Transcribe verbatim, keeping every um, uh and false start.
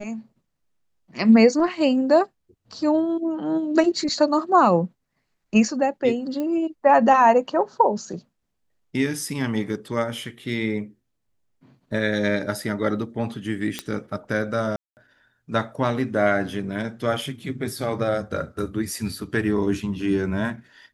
é a mesma renda que um, um dentista normal. Isso E, depende da, da área que eu fosse. e assim, amiga, tu acha que, é, assim, agora do ponto de vista até da, da qualidade, né? Tu acha que o pessoal da, da- da- do ensino superior hoje em dia, né?